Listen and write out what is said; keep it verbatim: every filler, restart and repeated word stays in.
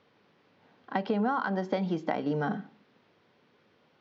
I can well understand his dilemma